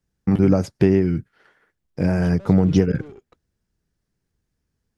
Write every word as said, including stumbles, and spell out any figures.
de l'aspect, euh, euh, Est-ce comment que je dire, peux...